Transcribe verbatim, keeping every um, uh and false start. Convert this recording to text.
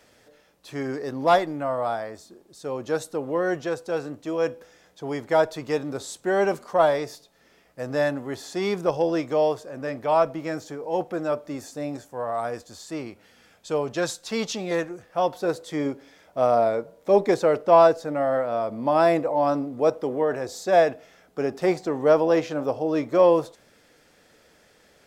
to enlighten our eyes. So just the Word just doesn't do it. So we've got to get in the Spirit of Christ and then receive the Holy Ghost, and then God begins to open up these things for our eyes to see. So just teaching it helps us to uh, focus our thoughts and our uh, mind on what the Word has said, but it takes the revelation of the Holy Ghost